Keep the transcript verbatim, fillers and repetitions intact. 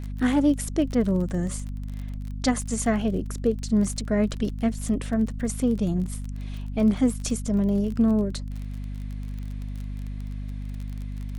I had expected all this, just as I had expected Mister Grey to be absent from the proceedings, and his testimony ignored.